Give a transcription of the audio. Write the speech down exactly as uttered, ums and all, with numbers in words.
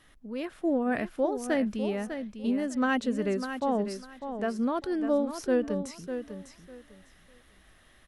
Wherefore, a false idea, inasmuch as it is false, does not involve certainty.